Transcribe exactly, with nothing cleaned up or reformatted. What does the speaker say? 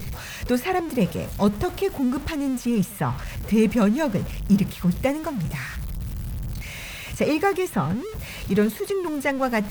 또 사람들에게 어떻게 공급하는지에 있어 대변혁을 일으키고 있다는 겁니다. 자, 일각에선 이런 수직 농장과 같은